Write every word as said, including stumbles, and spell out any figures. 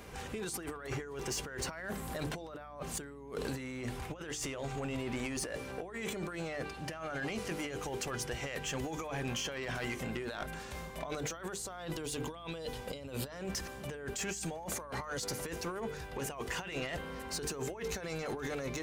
You can just leave it right here with the spare tire and pull it out through the weather seal when you need to use it. Or you can bring it down underneath the vehicle towards the hitch, and we'll go ahead and show you how you can do that. On the driver's side, there's a grommet and a vent that are too small for our harness to fit through without cutting it. So to avoid cutting it, we're going to get